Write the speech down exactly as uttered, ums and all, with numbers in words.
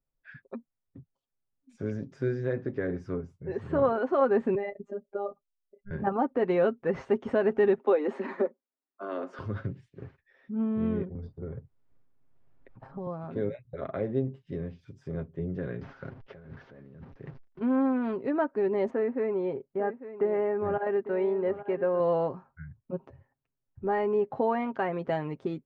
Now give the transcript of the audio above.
通じ、通じないときありそうですね、それは。そう、そうですね。ちょっと、はい。黙ってるよって指摘されてるっぽいです。ああ、そうなんですね。うええ、ん、面白い。そうなんけど、です。なんか、アイデンティティの一つになっていいんじゃないですか、キャラクターになって。うん、うまくね、そういう風にやってもはい。らえるといいんですけど、前に講演会みたいなので聞い